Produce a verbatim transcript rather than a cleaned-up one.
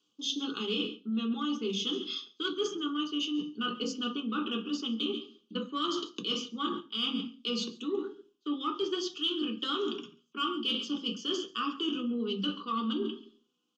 dimensional array memoization. So this memoization is nothing but representing the first S one and S two. So what is the string returned from get suffixes after removing the common